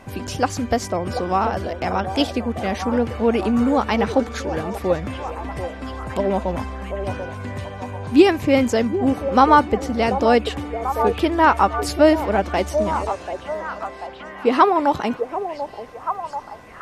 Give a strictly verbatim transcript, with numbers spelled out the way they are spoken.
wie Klassenbester und so war. Also er war richtig gut in der Schule, wurde ihm nur eine Hauptschule empfohlen. Warum auch immer. Wir empfehlen sein Buch Mama, bitte lern Deutsch für Kinder ab zwölf oder dreizehn Jahren. Wir haben auch noch ein